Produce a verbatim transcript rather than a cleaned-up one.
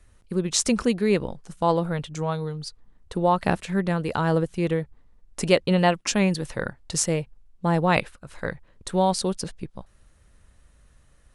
It would be distinctly agreeable to follow her into drawing rooms, to walk after her down the aisle of a theatre, to get in and out of trains with her, to say, "my wife" of her, to all sorts of people.